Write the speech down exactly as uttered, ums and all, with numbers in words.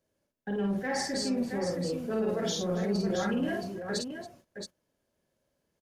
En el cas que s'informi que la persona és idònia, es